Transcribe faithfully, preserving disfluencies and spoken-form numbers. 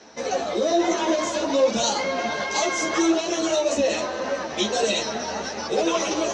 大村星さんの歌、熱くなるぐらいませみんなで応援します。